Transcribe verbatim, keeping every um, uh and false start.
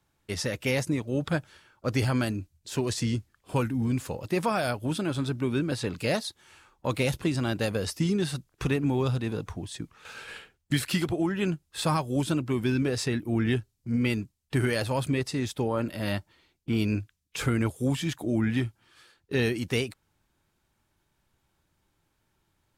især gassen i Europa, og det har man, så at sige, holdt udenfor. Og derfor har russerne jo sådan set blevet ved med at sælge gas, og gaspriserne har endda været stigende, så på den måde har det været positivt. Hvis vi kigger på olien, så har russerne blevet ved med at sælge olie, men det hører altså også med til historien af en tønde russisk olie øh, i dag.